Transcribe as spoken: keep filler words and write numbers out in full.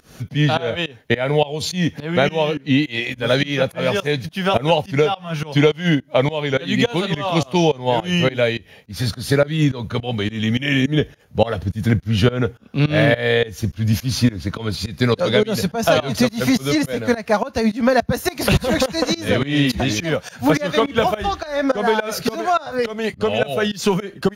Puis, ah, oui. Et un noir aussi. Oui, un noir, oui. il, il, dans la vie, il a traversé. Tu un noir, tu l'as vu. Un noir, il, a, il, il, est, il est costaud, un noir. Oui. Il, a, il, il sait ce que c'est la vie. Donc, bon, ben, il est éliminé, il est éliminé. Bon, la petite, elle est plus jeune. Mm. Eh, c'est plus difficile. C'est comme si c'était notre gamine. Non, c'est pas ça. Ah, c'est difficile, c'est que la carotte a eu du mal à passer. Qu'est-ce que tu veux que je te dise? Eh oui, bien sûr. Vous lui avez mis profond quand même. Excusez-moi. Comme il a failli sauver.